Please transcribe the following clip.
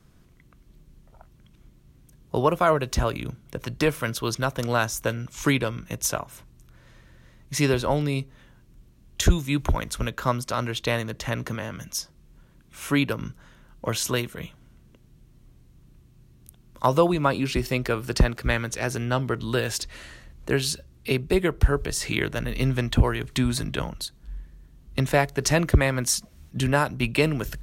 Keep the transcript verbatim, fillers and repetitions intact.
Well, what if I were to tell you that the difference was nothing less than freedom itself? You see, there's only two viewpoints when it comes to understanding the Ten Commandments: freedom or slavery. Although we might usually think of the Ten Commandments as a numbered list, there's a bigger purpose here than an inventory of do's and don'ts. In fact, the Ten Commandments do not begin with